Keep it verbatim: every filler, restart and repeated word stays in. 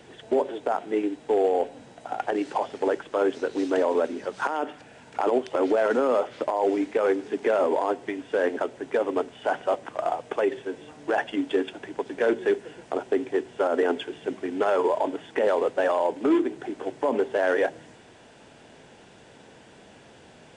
What does that mean for uh, any possible exposure that we may already have had? And also, where on earth are we going to go? I've been saying, has the government set up uh, places, refuges for people to go to? And I think it's uh, the answer is simply no. On the scale that they are moving people from this area,